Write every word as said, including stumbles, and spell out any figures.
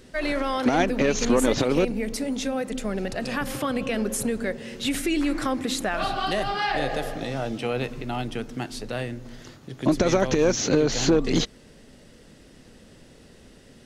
Earlier on in the week, yes, and you said you came here to enjoy the tournament and to have fun again with snooker. Did you feel you accomplished that? Yeah, yeah, definitely. I enjoyed it. You know, I enjoyed the match today. And Und da sagte er es, es ich